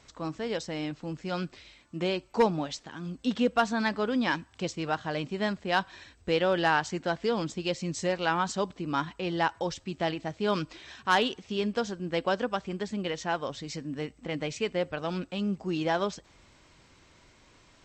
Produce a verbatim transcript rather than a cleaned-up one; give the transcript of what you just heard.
concellos en función de cómo están. ¿Y qué pasa en A Coruña? Que sí baja la incidencia, pero la situación sigue sin ser la más óptima en la hospitalización. Hay ciento setenta y cuatro pacientes ingresados y treinta y siete, perdón, en cuidados